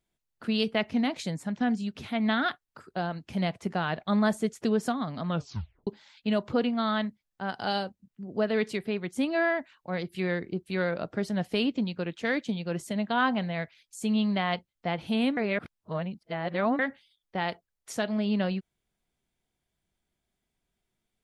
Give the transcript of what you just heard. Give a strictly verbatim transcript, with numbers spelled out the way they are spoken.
create that connection. Sometimes you cannot um, connect to God unless it's through a song, unless, you know, putting on Uh, uh, whether it's your favorite singer, or if you're if you're a person of faith and you go to church and you go to synagogue and they're singing that that hymn or that their own, that suddenly, you know, you